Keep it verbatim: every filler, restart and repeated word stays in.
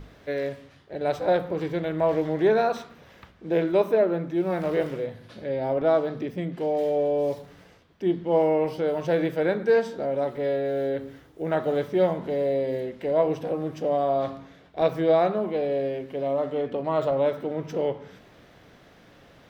Eh, en la sala de exposiciones Mauro Muriedas, del doce al veintiuno de noviembre. Eh, habrá veinticinco tipos de bonsái diferentes. La verdad que una colección que, que va a gustar mucho a, al ciudadano, que, que la verdad que Tomás agradezco mucho